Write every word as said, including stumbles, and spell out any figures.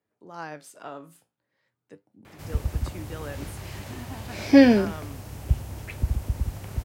lives of the, the, the two Dylans. Hmm. Um,